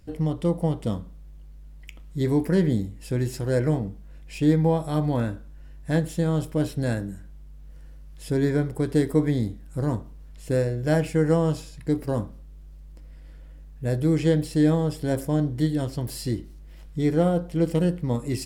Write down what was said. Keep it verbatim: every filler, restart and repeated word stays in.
Tout content. Il vous prévit, cela serait long, chez moi à moins, une séance post-naine. Cela va me côté commis, rond, c'est l'assurance que prend. La douzième séance, la femme dit en son psy, il rate le traitement ici.